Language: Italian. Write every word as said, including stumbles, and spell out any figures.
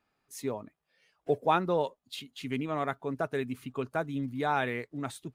o quando ci, ci venivano raccontate le difficoltà di inviare una, stu-